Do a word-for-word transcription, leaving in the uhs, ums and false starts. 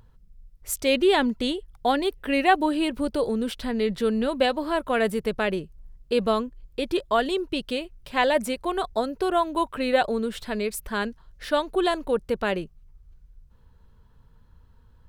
স্টেডিয়ামটি অনেক ক্রীড়াবহির্ভূত অনুষ্ঠানের জন্যও ব্যবহার করা যেতে পারে এবং এটি অলিম্পিকে খেলা যে কোনও অন্তরঙ্গ ক্রীড়া অনুষ্ঠানের স্থান সংকুলান করতে পারে।